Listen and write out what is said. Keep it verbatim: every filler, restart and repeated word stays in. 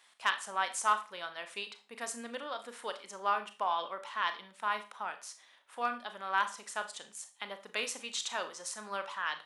Cats alight softly on their feet because in the middle of the foot is a large ball or pad in five parts, formed of an elastic substance, and at the base of each toe is a similar pad,